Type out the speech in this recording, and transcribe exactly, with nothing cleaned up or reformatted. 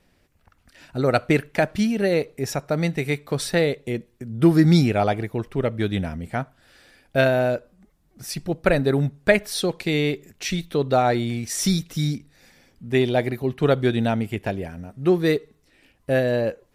Allora, per capire esattamente che cos'è e dove mira l'agricoltura biodinamica, eh, si può prendere un pezzo che cito dai siti dell'agricoltura biodinamica italiana, dove eh,